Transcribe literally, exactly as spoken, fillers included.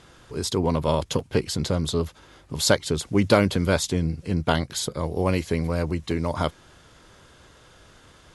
It's still one of our top picks in terms of, of sectors. We don't invest in, in banks or, or anything where we do not have